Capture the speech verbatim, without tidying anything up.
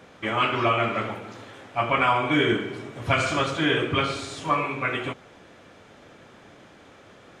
ஆண்டு விழா நடக்கும். அப்போ நான் வந்து ஃபர்ஸ்ட் ஃபர்ஸ்ட் ப்ளஸ் ஒன் படிக்கும்